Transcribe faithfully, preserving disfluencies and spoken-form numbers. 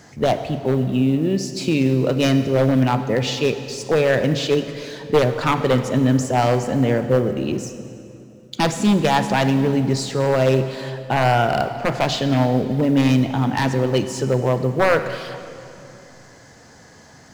that people use to, again, throw women off their square and shake their confidence in themselves and their abilities. I've seen gaslighting really destroy uh, professional women um, as it relates to the world of work.